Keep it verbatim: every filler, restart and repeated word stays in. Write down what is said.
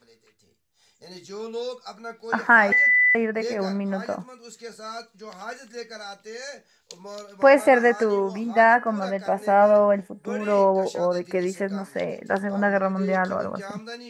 लेते थे। यानी जो लोग अपना कोई un minuto. Puede ser de tu vida, como del pasado, el futuro, o de que dices, no sé, la Segunda Guerra Mundial o algo así.